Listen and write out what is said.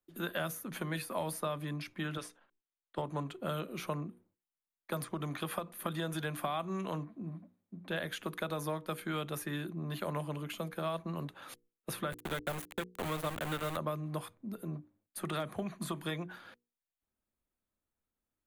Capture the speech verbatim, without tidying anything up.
erst für mich aussah wie ein Spiel, das Dortmund äh, schon ganz gut im Griff hat, verlieren sie den Faden und der Ex-Stuttgarter sorgt dafür, dass sie nicht auch noch in Rückstand geraten und das vielleicht wieder ganz kippt, um es am Ende dann aber noch in, zu drei Punkten zu bringen.